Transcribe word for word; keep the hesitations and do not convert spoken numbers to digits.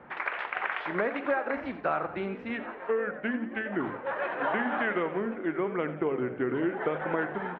Și medicul e agresiv, dar dinții... Dinții nu. Dinții rămân în om la întoarcere, dacă mai sunt